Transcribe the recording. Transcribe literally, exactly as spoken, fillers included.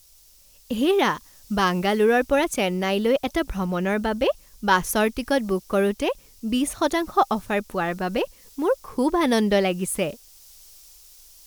হেৰা! বাংগালোৰৰ পৰা চেন্নাইলৈ এটা ভ্ৰমণৰ বাবে বাছৰ টিকট বুক কৰোঁতে বিছ শতাংশ অফাৰ পোৱাৰ বাবে মোৰ খুব আনন্দ লাগিছে।